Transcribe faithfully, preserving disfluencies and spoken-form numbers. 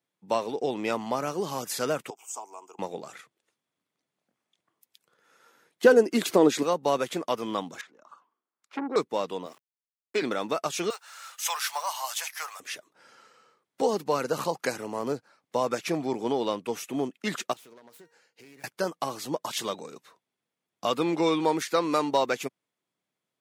bağlı olmayan maraqlı hadisələr toplusu adlandırmaq olar. Gəlin ilk tanışlığa Babəkin adından başlayaq. Kim qoyub bu adı ona? Bilmirəm və açığı soruşmağa hacət görməmişəm. Bu ad barədə xalq qəhrəmanı Babəkin vurğunu olan dostumun ilk açıqlaması heyrətdən ağzımı açıla qoyub. Adım qoyulmamışdan mən Babəkin